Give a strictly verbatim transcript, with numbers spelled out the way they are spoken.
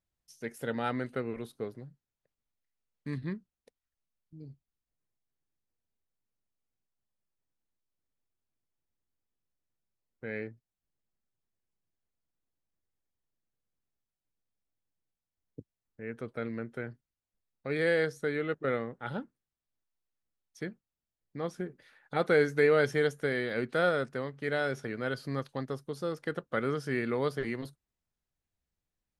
extremadamente bruscos, ¿no? Ujú. Sí. Sí, totalmente. Oye, este, Yule, pero, ajá, sí, no, sí. Ah, te, te iba a decir, este, ahorita tengo que ir a desayunar, es unas cuantas cosas. ¿Qué te parece si luego seguimos?